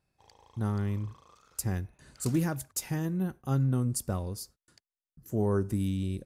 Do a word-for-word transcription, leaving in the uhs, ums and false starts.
nine, ten. So we have ten unknown spells for the